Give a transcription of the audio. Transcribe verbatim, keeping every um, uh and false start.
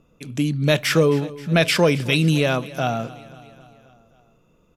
the Metro Metroidvania uh,